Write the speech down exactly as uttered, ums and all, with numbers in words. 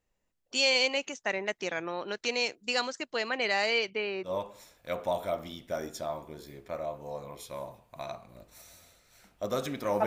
Tiene que estar en la tierra, no, no tiene, digamos que puede manera de, de- No? E ho poca vita, diciamo così, però boh, non lo so. Ah, ad oggi mi trovo